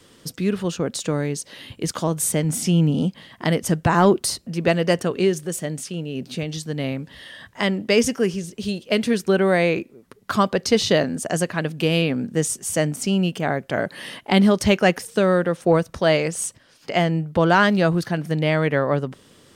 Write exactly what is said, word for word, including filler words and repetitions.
beautiful short stories is called Sensini, and it's about Di Benedetto is the Sensini. He changes the name, and basically he's he enters literary competitions as a kind of game, this Sensini character, and he'll take like third or fourth place, and Bolaño, who's kind of the narrator or the